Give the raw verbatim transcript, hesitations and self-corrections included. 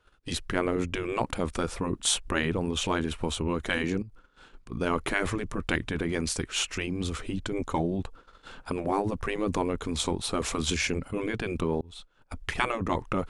These pianos do not have their throats sprayed on the slightest possible occasion, but they are carefully protected against extremes of heat and cold, and while the prima donna consults her physician only at intervals, a piano doctor